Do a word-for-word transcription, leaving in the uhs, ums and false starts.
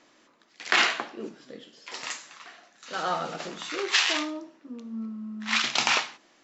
Più tutaj rzucę. La, la końcówka. Hmm.